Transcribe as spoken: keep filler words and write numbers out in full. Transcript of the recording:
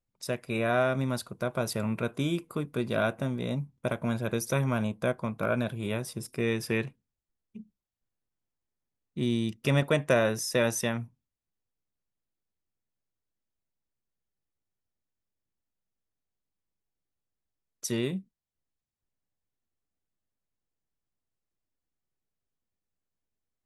Saqué a mi mascota a pasear un ratico y pues ya también para comenzar esta semanita con toda la energía, si es que debe ser. ¿Y qué me cuentas, Sebastián? Sí,